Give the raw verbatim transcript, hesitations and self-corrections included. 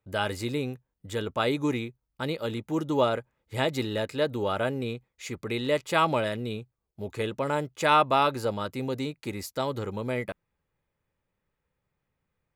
दार्जिलिंग, जलपाईगुरी आनी अलीपुरदुआर ह्या जिल्ह्यांतल्या दुअरांनी शिंपडिल्ल्या च्या मळ्यांनी मुखेलपणान च्या बाग जमातींमदीं किरिस्तांव धर्म मेळटा.